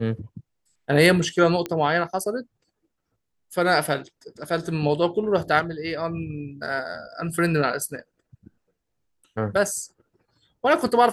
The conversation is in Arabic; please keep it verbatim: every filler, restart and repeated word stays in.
مم. انا هي مشكله نقطه معينه حصلت، فانا قفلت اتقفلت من الموضوع كله، رحت عامل ايه ان ان فريند على السناب. آه. بس. وانا كنت بعرف